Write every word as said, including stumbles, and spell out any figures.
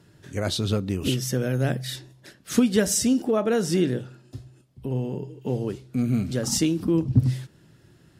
Graças a Deus. Isso é verdade. Fui dia cinco a Brasília, o, o Rui. Uhum. Dia cinco,